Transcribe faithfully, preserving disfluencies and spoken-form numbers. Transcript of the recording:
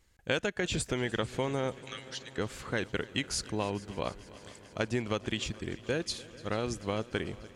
Это качество микрофона наушников HyperX Cloud два. один, два, три, четыре, пять. Раз, два, три.